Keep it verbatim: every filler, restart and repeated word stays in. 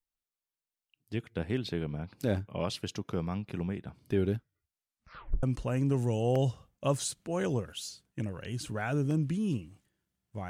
Det kan du da helt sikkert mærke. Ja. Og også hvis du kører mange kilometer. Det er jo det. I'm playing the role of spoilers in a race rather than being